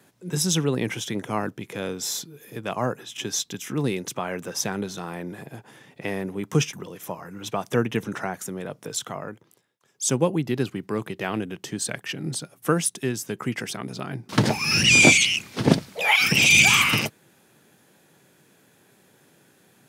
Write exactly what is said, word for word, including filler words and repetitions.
This is a really interesting card because the art is just, it's really inspired the sound design, and we pushed it really far. There was about thirty different tracks that made up this card. So what we did is we broke it down into two sections. First is the creature sound design.